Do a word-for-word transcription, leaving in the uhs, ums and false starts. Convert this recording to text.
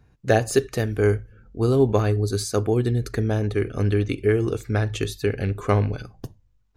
That September, Willoughby was a subordinate commander under the Earl of Manchester and Cromwell.